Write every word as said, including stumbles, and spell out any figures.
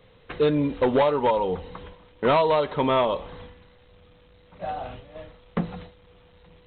in a water bottle. You're not allowed to come out.